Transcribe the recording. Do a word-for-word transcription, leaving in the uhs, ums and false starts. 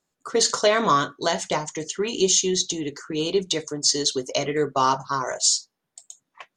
Chris Claremont left after three issues due to creative differences with editor Bob Harras.